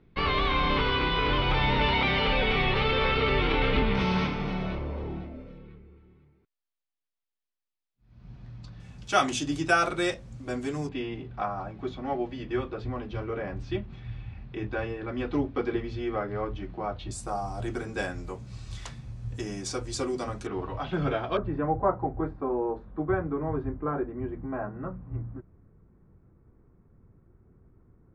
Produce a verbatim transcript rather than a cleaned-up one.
Ciao amici di chitarre, benvenuti a, in questo nuovo video da Simone Gianlorenzi e dalla mia troupe televisiva che oggi qua ci sta riprendendo e vi salutano anche loro. Allora, oggi siamo qua con questo stupendo nuovo esemplare di Music Man